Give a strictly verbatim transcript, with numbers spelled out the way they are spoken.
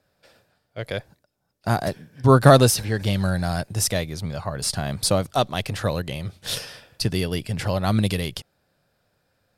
Okay. Uh, regardless if you're a gamer or not, this guy gives me the hardest time. So I've upped my controller game to the Elite controller, and I'm going to get eight K.